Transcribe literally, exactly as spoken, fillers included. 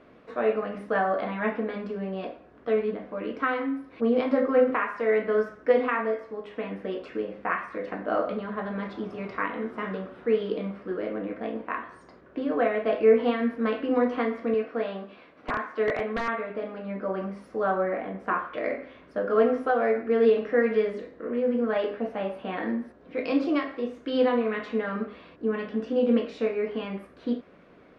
while you're going slow, and I recommend doing it thirty to forty times. When you end up going faster, those good habits will translate to a faster tempo, and you'll have a much easier time sounding free and fluid when you're playing fast. Be aware that your hands might be more tense when you're playing faster and louder than when you're going slower and softer. So going slower really encourages really light, precise hands. If you're inching up the speed on your metronome, you want to continue to make sure your hands keep